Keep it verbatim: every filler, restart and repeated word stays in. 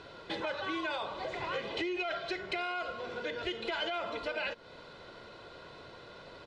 فينا الكيلو السكر بست آلاف وسبعمية